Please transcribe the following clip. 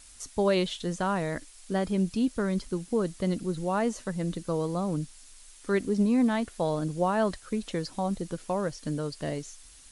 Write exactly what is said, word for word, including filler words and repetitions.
His boyish desire led him deeper into the wood than it was wise for him to go alone, for it was near nightfall and wild creatures haunted the forest in those days.